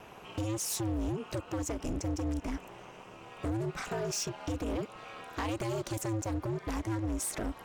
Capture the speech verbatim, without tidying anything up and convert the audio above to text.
일순위 독보자 경쟁제입니다. 오는 팔월 십일일 아이다의 개선 장군 라다메스로